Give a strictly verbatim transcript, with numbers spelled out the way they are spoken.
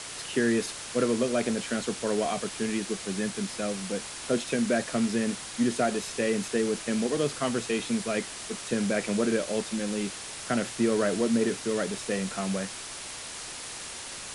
Just curious what it would look like in the transfer portal, what opportunities would present themselves. But Coach Tim Beck comes in, you decide to stay and stay with him. What were those conversations like with Tim Beck, and what did it ultimately kind of feel right? What made it feel right to stay in Conway?